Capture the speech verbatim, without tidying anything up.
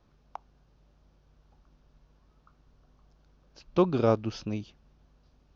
стоградусный